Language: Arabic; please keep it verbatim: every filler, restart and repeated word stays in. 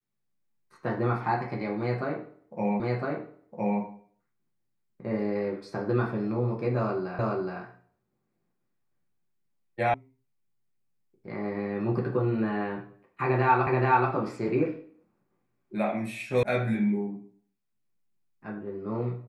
تستخدمها في حياتك اليومية طيب؟ اه. يومية طيب؟ اه. آه، بتستخدمها في النوم وكده ولا ولا يعني آه، ممكن تكون آه، حاجة ليها علاقة حاجة ليها علاقة بالسرير؟ لا، مش شرط قبل النوم. قبل النوم.